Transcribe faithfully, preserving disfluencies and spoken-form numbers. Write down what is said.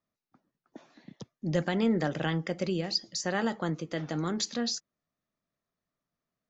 Depenent del rang que tries serà la quantitat de monstres